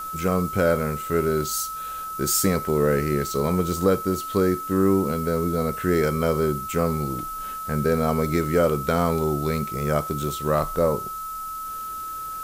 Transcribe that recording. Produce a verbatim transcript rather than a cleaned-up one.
drum pattern for this this sample right here. So I'm gonna just let this play through, and then we're gonna create another drum loop, and then I'm gonna give y'all the download link, and y'all could just rock out.